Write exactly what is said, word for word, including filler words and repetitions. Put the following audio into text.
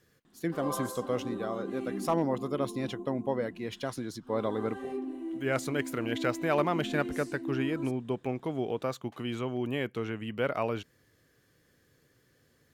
S tým tam musím stotožniť, ale je, tak Samo možno teraz niečo k tomu povie, aký je šťastný, že si povedal Liverpool. Ja som extrémne šťastný, ale mám ešte napríklad takú, že jednu doplnkovú otázku kvízovú, nie je to, že výber, ale